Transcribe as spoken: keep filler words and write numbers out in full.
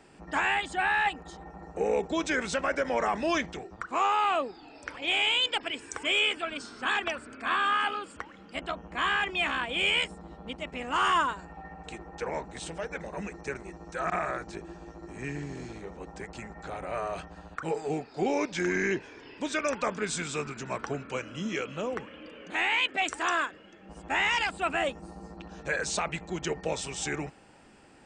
Tem, gente! Ô, Cudir, você vai demorar muito? Vou! Ainda preciso lixar meus calos, retocar minha raiz, me depilar. Que droga, isso vai demorar uma eternidade. Ih, eu vou ter que encarar. Ô, ô Cudir, você não tá precisando de uma companhia, não? Bem pensar! Espera a sua vez! É, sabe, Cudir, eu posso ser um